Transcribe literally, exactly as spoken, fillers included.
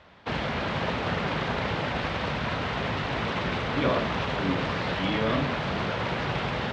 Ja, hier.